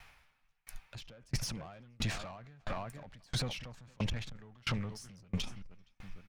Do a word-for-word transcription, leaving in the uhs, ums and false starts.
Es stellt sich zum einen die Frage, Frage ob die Zusatzstoffe von technologischem Nutzen sind.